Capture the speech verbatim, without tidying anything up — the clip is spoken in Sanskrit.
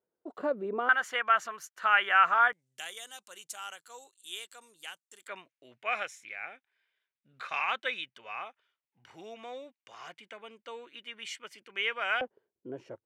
प्रमुखविमानसेवासंस्थायाः डयनपरिचारकौ एकं यात्रिकम् उपहस्य घातयित्वा भूमौ पातितवन्तौ इति विश्वसितुमेव न शक्तवान्।